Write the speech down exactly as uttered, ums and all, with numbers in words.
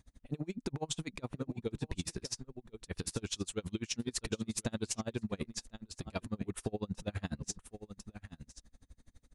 In a week, the Bolshevik government will go to pieces. If the socialist revolutionaries could only stand aside and wait, the government would fall into their hands.